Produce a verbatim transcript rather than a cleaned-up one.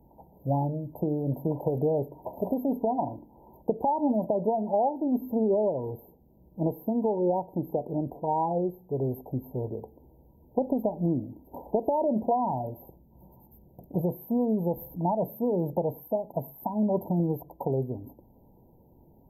one, two, and three curved arrows. But this is wrong. The problem is by drawing all these three arrows in a single reaction step, it implies that it is concerted. What does that mean? What that implies is a series of, not a series, but a set of simultaneous collisions.